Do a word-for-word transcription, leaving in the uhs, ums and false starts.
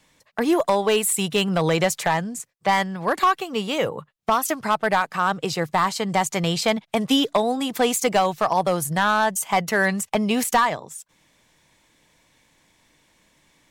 Are you always seeking the latest trends? Then we're talking to you. Boston Proper dot com is your fashion destination and the only place to go for all those nods, head turns, and new styles.